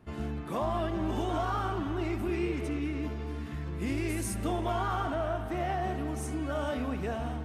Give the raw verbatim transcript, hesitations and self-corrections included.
Конь буланный, выйди из тумана, верю, знаю я.